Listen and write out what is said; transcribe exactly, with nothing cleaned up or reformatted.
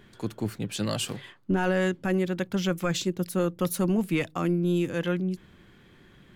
skutków nie przynoszą. No ale panie redaktorze, właśnie to, co, to, co mówię, oni rolnicy